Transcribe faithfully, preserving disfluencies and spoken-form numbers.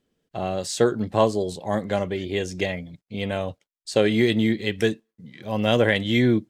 uh, certain puzzles aren't gonna be his game, you know? So you and you eh, but on the other hand, you